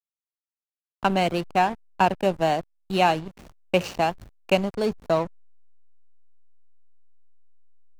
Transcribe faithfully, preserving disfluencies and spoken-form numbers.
America ar gyfer iaith bellach genedlaethol.